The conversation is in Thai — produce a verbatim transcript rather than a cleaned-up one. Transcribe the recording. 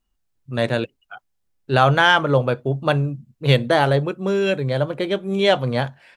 ในทะเลอะแล้วหน้ามันลงไปปุ๊บมันเห็นแต่อะไรมืดๆอย่างเงี้ยแล้วมันก็เงียบๆอย่างเงี้ย